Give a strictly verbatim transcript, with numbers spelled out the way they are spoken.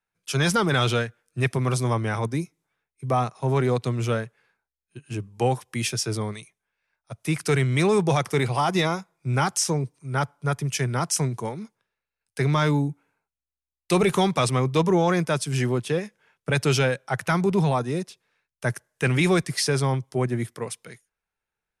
Čo neznamená, že nepomrznú vám jahody, iba hovorí o tom, že, že Boh píše sezóny. A tí, ktorí milujú Boha, ktorí hľadia nad, sln, nad, nad tým, čo je nad slnkom, tak majú dobrý kompas, majú dobrú orientáciu v živote, pretože ak tam budú hľadieť, tak ten vývoj tých sezón pôjde v ich prospech.